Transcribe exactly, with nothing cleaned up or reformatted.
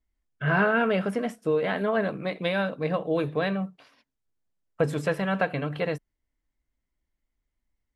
Ah, me dejó sin estudiar. No, bueno, me, me, iba- me dijo, uy, bueno, pues usted se nota que no quiere